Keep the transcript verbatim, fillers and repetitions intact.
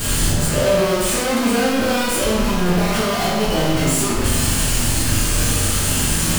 Sir, developments in the battle of the Galaxy.